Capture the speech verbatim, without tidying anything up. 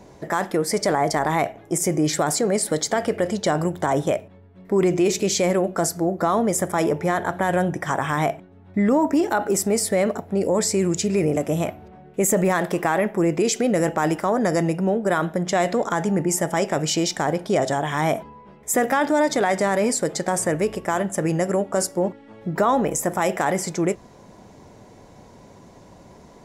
सरकार की ओर से चलाया जा रहा है। इससे देशवासियों में स्वच्छता के प्रति जागरूकता आई है। पूरे देश के शहरों, कस्बों, गाँव में सफाई अभियान अपना रंग दिखा रहा है। लोग भी अब इसमें स्वयं अपनी ओर से रुचि लेने लगे हैं। इस अभियान के कारण पूरे देश में नगर पालिकाओं, नगर निगमों, ग्राम पंचायतों आदि में भी सफाई का विशेष कार्य किया जा रहा है। सरकार द्वारा चलाए जा रहे स्वच्छता सर्वे के कारण सभी नगरों, कस्बों, गाँव में सफाई कार्य से जुड़े